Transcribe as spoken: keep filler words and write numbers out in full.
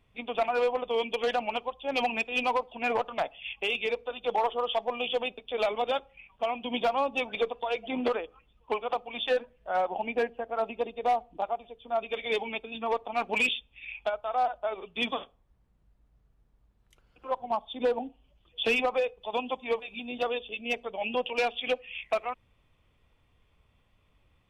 কিন্তু জানা যাবে বলে তদন্তকারীরা মনে করছেন। এবং নেতাজিনগর খুনের ঘটনায় এই গ্রেপ্তারিকে বড়সড় সাফল্য হিসেবেই দেখছে লালবাজার। কারণ তুমি জানো যে বিগত কয়েকদিন ধরে কলকাতা পুলিশের হোমিসাইড শাখার আধিকারিকেরা, ডাকাতি সেকশনের আধিকারিকেরা এবং নেতাজিনগর থানার পুলিশ তারা দীর্ঘ রকম আসছিল এবং সেইভাবে তদন্ত কিভাবে এগিয়ে নিয়ে যাবে সেই নিয়ে একটা দ্বন্দ্ব চলে আসছিল। তার কারণ